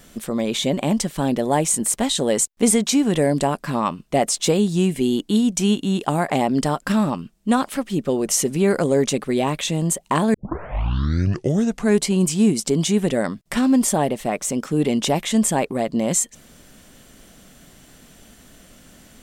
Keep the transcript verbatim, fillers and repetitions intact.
information and to find a licensed specialist, visit Juvederm dot com. That's J U V E D E R M dot com. Not for people with severe allergic reactions, allergies, or the proteins used in Juvederm. Common side effects include injection site redness,